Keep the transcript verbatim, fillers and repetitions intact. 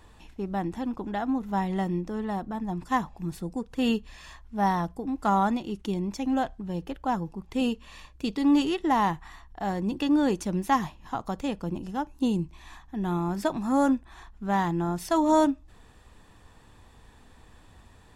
Vì bản thân cũng đã một vài lần tôi là ban giám khảo của một số cuộc thi và cũng có những ý kiến tranh luận về kết quả của cuộc thi, thì tôi nghĩ là uh, những cái người chấm giải họ có thể có những cái góc nhìn nó rộng hơn và nó sâu hơn.